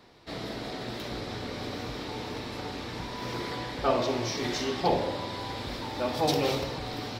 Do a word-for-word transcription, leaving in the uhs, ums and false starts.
倒进去之后，然后呢，